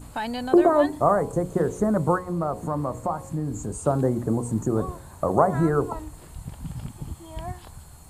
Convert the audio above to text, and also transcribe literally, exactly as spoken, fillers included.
Find another one? All right, take care. Shannon Bream uh, from uh, Fox News this Sunday. You can listen to it uh, right here.